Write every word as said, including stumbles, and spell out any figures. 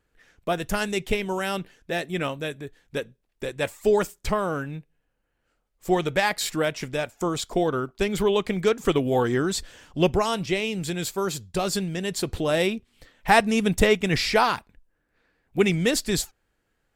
By the time they came around that, you know, that that that that fourth turn for the backstretch of that first quarter, things were looking good for the Warriors. LeBron James, in his first dozen minutes of play, hadn't even taken a shot. When he missed his